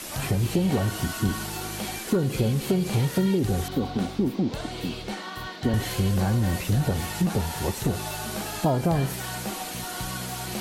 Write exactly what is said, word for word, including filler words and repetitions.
全监管体系，健全分层分类的社会救助体系，坚持男女平等基本国策，保障